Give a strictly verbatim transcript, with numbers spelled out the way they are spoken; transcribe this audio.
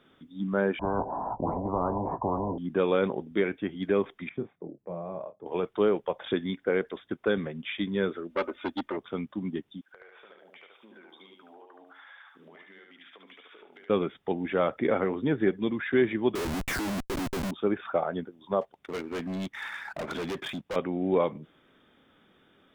Vidíme, že užívání školních jídelen, odběr těch jídel spíše stoupá a tohle to je opatření, které prostě té menšině, zhruba deset procent dětí, které se účastní z různých důvodů, umožňuje být v tom čase oběda ze spolužáky a hrozně zjednodušuje život rodičům, kteří museli schánět různá potvrzení a v řadě případů a